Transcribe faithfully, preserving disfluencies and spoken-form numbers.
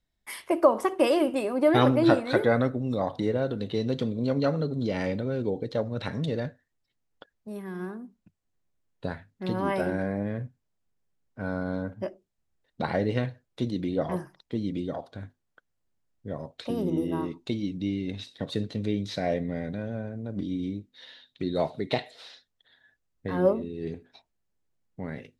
Cái cột sắt kỹ thì chịu chứ biết là Không, cái gì thật thật nữa. ra nó cũng gọt vậy đó, đồ này kia nói chung cũng giống giống, nó cũng dài, nó có ruột ở trong, nó thẳng vậy đó. Vậy hả? Chà, cái gì ta? Rồi. À, Được. đại đi ha, cái gì bị gọt, À, cái gì bị gọt ta? Gọt thì cái gì bị gọt? cái gì đi học sinh sinh viên xài mà nó nó bị bị gọt bị cắt Ừ. thì ngoài